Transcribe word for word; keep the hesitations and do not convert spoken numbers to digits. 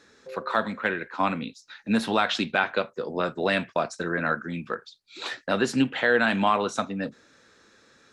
for carbon credit economies. And this will actually back up the, the land plots that are in our Greenverse. Now, this new paradigm model is something that